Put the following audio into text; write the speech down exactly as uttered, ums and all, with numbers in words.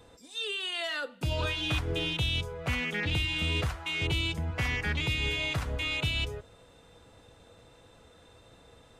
Yeah, boy!